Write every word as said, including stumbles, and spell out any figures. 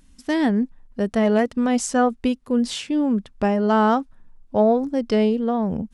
then that I let myself be consumed by love all the day long.